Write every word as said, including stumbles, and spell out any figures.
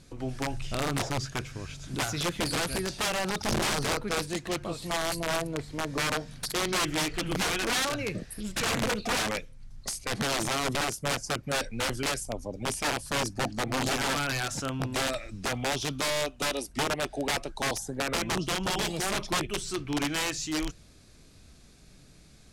Бомбонки. А, не съм скачвал още. Да си жив и здрав и да те радват за тези, които сме онлайн, не сме горе. Еми, вие като виртуални! Виртуални! Стефан, за десет месец не, не е влезна. Върни се във Фейсбук, да може, да, аз съм... да, да, може да, да разбираме кога такова сега не може. Имам до много хора, които са дори не си